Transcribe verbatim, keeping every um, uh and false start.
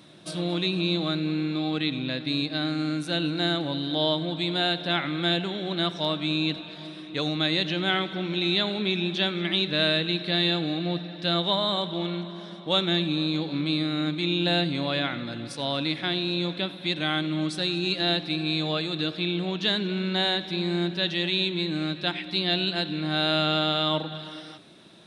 رسوله والنور الذي أنزلنا والله بما تعملون خبير يوم يجمعكم ليوم الجمع ذلك يوم التغابن ومن يؤمن بالله ويعمل صالحا يكفر عنه سيئاته ويدخله جنات تجري من تحتها الأنهار